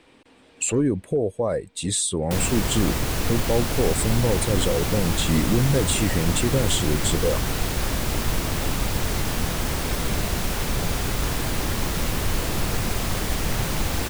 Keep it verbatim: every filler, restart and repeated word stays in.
所有破坏及死亡数字都包括风暴在扰动及温带气旋阶段时的资料。